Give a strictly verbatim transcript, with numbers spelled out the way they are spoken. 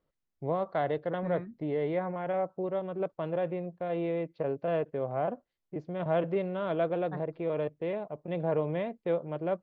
वह कार्यक्रम हम्म। रखती है। ये हमारा पूरा मतलब पंद्रह दिन का ये चलता है त्योहार। इसमें हर दिन ना अलग अलग घर की औरतें अपने घरों में त्यो मतलब